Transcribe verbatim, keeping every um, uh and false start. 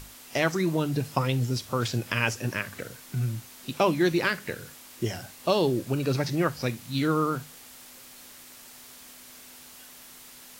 everyone defines this person as an actor. Mm-hmm. He, oh, you're the actor. Yeah. Oh, when he goes back to New York, it's like, you're...